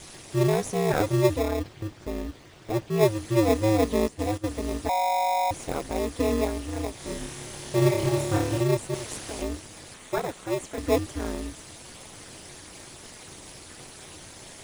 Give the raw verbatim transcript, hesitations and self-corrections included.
You know, sir, open the door. Sir, if you have serious images that are visited by so by your young connection, there is spontaneous and explained. What a place for good times.